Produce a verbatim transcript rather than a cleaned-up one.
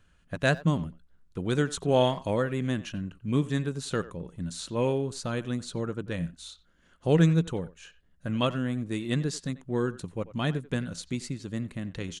At that moment, the withered squaw already mentioned moved into the circle in a slow, sidling sort of a dance, holding the torch and muttering the indistinct words of what might have been a species of incantation.